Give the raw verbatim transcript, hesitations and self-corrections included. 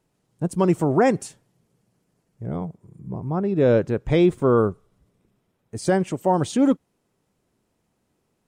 That's money for rent. You know, money to, to pay for essential pharmaceutical.